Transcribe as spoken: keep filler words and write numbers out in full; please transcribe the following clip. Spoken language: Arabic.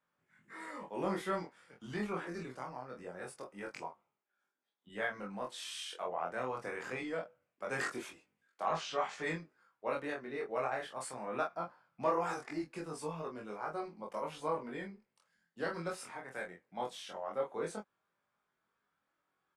والله مش فاهم ليه الوحيد اللي بيتعامل معاملة دي، يعني يا اسطى يطلع يعمل ماتش او عداوة تاريخية بعدها يختفي، متعرفش راح فين ولا بيعمل ايه ولا عايش اصلا ولا لأ. مرة واحدة تلاقيه كده ظهر من العدم، ما تعرفش ظهر منين، يعمل نفس الحاجة تاني، ماتش او عداوة كويسة